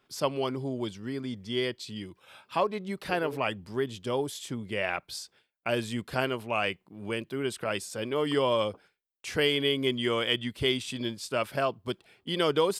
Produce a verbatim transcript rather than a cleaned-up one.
someone who was really dear to you. How did you kind of like bridge those two gaps as you kind of like went through this crisis? I know your training and your education and stuff helped, but you know, those